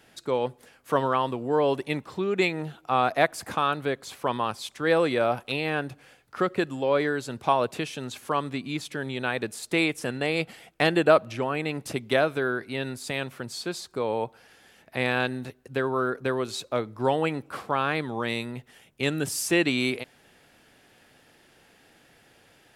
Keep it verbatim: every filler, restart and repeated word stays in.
from around the world, including uh, ex-convicts from Australia and crooked lawyers and politicians from the eastern United States, and they ended up joining together in San Francisco, and there were there was a growing crime ring in the city.